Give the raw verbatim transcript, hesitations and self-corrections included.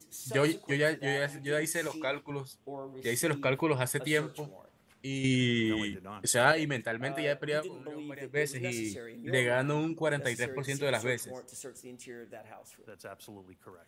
Yo, yo, ya, yo, ya, yo ya hice los cálculos, ya hice los cálculos hace tiempo y, o sea, y mentalmente ya he peleado con Leo varias veces y le gano un cuarenta y tres por ciento de las veces.